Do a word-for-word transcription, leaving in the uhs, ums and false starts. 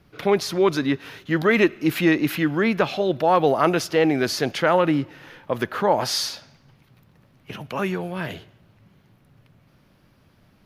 points towards it. You, you read it, if you, if you read the whole Bible, understanding the centrality of the cross, it'll blow you away.